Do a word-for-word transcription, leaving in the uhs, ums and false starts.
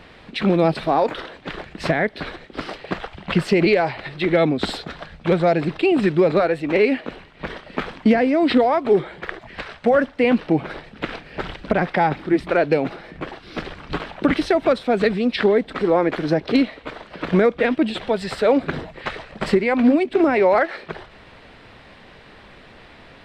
ritmo no asfalto, certo? Que seria, digamos, duas horas e quinze, duas horas e meia. E aí eu jogo por tempo pra cá, pro estradão. Porque se eu fosse fazer vinte e oito quilômetros aqui, o meu tempo de exposição seria muito maior